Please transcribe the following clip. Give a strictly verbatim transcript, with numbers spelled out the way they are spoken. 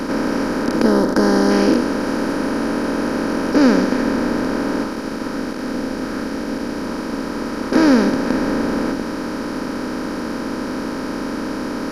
了解。うん